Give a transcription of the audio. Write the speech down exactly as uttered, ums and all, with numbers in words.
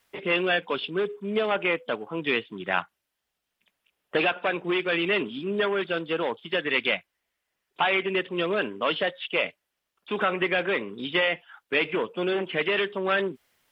대응할 것임을 분명하게 했다고 강조했습니다. 백악관 고위관리는 익명을 전제로 기자들에게 바이든 대통령은 러시아 측에 두 강대각은 이제 외교 또는 제재를 통한